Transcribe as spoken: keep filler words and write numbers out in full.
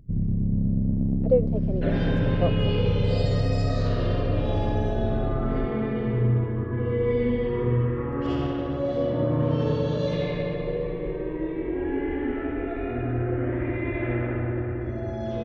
I don't take any risks with boxing.